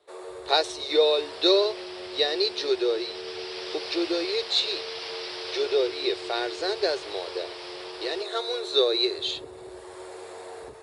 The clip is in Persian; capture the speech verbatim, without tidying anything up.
پس یالدا یعنی جدایی. خب جدایی چی؟ جدایی فرزند از مادر، یعنی همون زایش.